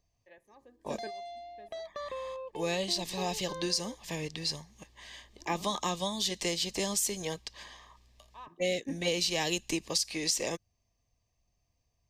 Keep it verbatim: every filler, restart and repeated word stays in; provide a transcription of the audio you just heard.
Ouais, ouais, ça va faire deux ans. Enfin, ouais, deux ans. Ouais. Avant, avant, j'étais, j'étais enseignante, mais, mais j'ai arrêté parce que c'est un